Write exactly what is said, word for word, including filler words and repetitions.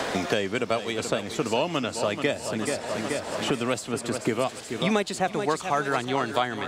David, about what you're saying, sort of ominous, I guess, and it's, should the rest of us just give up? You might just have to work harder on your environment.